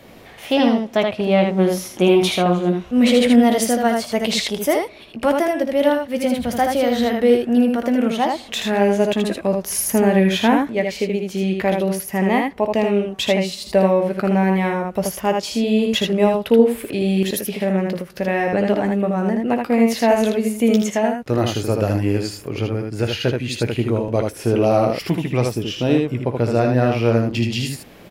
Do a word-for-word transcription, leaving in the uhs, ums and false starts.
Film taki jakby zdjęciowy. Musieliśmy narysować takie szkicy i potem dopiero wyciąć postacie, żeby nimi potem ruszać. Trzeba zacząć od scenariusza, jak się widzi każdą scenę, potem przejść do wykonania postaci, przedmiotów i wszystkich elementów, które będą animowane. Na koniec trzeba zrobić zdjęcia. To nasze zadanie jest, żeby zaszczepić takiego bakcyla sztuki plastycznej i pokazania, że dziedzictwo